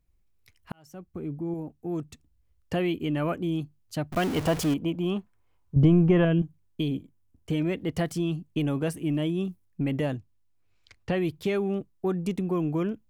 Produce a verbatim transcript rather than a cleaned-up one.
Ha sappo e go'o Août tawi ina waɗi cappanɗe tati e ɗiɗi dingiral e temerɗe tati e nogas e nayi medal. Tawi kewu udditgol ngol